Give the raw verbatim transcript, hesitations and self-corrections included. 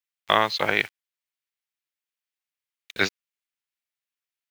آه صحيح. إز